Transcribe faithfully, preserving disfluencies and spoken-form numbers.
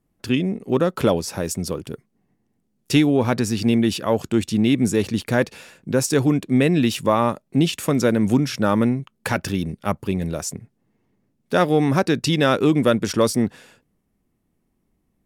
Trin oder Klaus heißen sollte. Theo hatte sich nämlich auch durch die Nebensächlichkeit, dass der Hund männlich war, nicht von seinem Wunschnamen Katrin abbringen lassen. Darum hatte Tina irgendwann beschlossen,